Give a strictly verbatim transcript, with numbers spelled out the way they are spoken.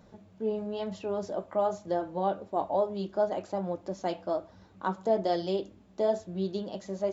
Premiums rose across the board for all vehicles except motorcycles after the latest bidding exercise